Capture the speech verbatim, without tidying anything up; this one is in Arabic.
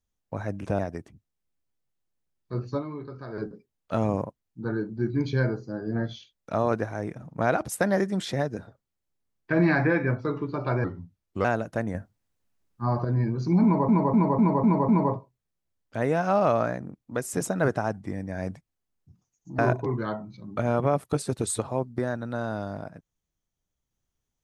واحد بتاع إعدادي. تالتة ثانوي وتالتة إعدادي. اه. ده ده اتنين شهادة السنة دي، ماشي. اه دي حقيقة، ما لا بس تانية إعدادي مش شهادة. تاني إعدادي، أنا فاكر كنت تالتة إعدادي. لا لا تانية. اه تاني، بس مهمة برضه مهمة برضه مهمة برضه مهمة برضه. هي اه يعني بس سنة بتعدي يعني عادي. اه آه. كله بيعدي إن شاء الله. آه بقى في قصة الصحاب دي، يعني أنا